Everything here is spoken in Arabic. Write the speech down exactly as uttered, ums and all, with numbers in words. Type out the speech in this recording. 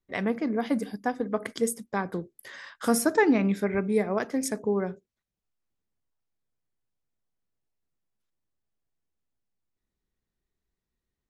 الأماكن الواحد يحطها في الباكت ليست بتاعته، خاصة يعني في الربيع وقت الساكورا.